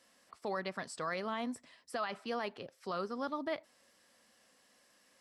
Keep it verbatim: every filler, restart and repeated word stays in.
four different storylines. So I feel like it flows a little bit.